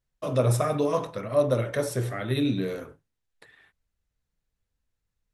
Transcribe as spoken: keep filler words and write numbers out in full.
اقدر اساعده اكتر، اقدر اكثف عليه ال-